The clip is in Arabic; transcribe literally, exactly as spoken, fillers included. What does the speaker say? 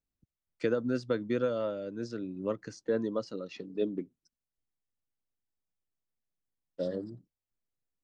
كده بنسبة كبيرة نزل مركز تاني مثلا عشان ديمبلي. فاهم.